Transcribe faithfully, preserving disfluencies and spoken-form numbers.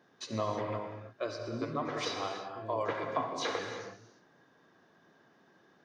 It's known as the number sign or hypoxia.